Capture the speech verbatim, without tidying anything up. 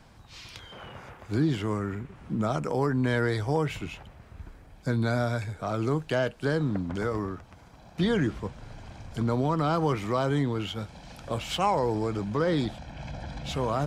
These were not ordinary horses. And uh, I looked at them, they were beautiful. And the one I was riding was a, a sorrel with a blade. So I